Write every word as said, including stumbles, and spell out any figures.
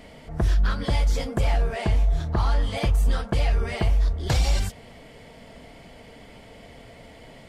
I'm legendary, all legs, no dairy.